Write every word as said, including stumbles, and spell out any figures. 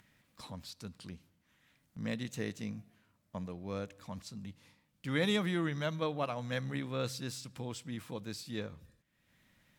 constantly. Meditating on the Word constantly. Do any of you remember what our memory verse is supposed to be for this year?